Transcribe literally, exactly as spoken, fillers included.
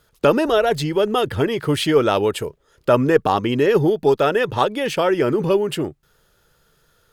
તમે મારા જીવનમાં ઘણી ખુશીઓ લાવો છો. તમને પામીને હું પોતાને ભાગ્યશાળી અનુભવું છું.